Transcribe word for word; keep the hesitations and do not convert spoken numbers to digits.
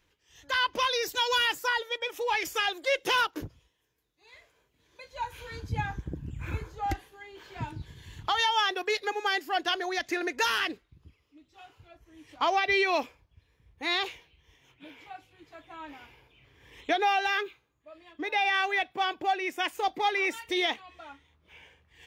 Cause police no want to solve it before you solve. Get up! Hmm? Me just reach ya. Me just reach ya. How you want to beat me mama in front of me wait till me gone? Me just just reach ya. How are you? Eh? Me just reach ya, Tana. You know long? Me there wait for police. I saw police here.